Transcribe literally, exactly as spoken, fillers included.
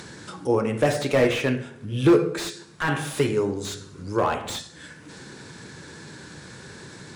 or an investigation looks and feels right.